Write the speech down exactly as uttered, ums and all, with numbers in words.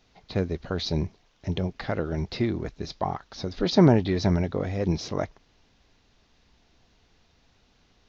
to the person and don't cut her in two with this box. So the first thing I'm going to do is I'm going to go ahead and select